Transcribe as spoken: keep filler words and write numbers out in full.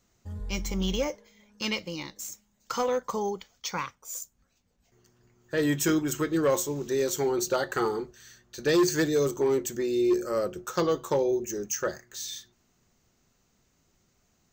Intermediate, and Advanced. Color code tracks. Hey YouTube, it's Whitney Russell with D S horns dot com. Today's video is going to be uh, to color code your tracks.